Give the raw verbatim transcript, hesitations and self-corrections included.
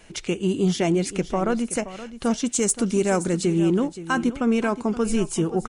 i inženjerske porodice, Tošić je studirao građevinu, a diplomirao kompoziciju u